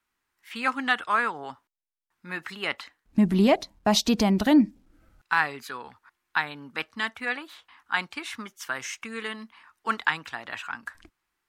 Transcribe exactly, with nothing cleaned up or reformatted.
vierhundert Euro. Möbliert. Möbliert? Was steht denn drin? Also, ein Bett natürlich, ein Tisch mit zwei Stühlen und ein Kleiderschrank.